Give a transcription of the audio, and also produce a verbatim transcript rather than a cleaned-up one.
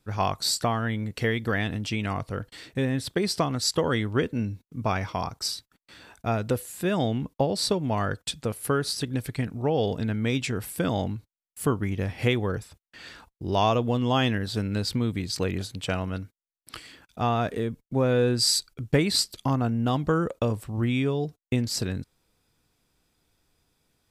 Hawks, starring Cary Grant and Jean Arthur, and it's based on a story written by Hawks. Uh, the film also marked the first significant role in a major film for Rita Hayworth. A lot of one-liners in this movie, ladies and gentlemen. Uh, it was based on a number of real incidents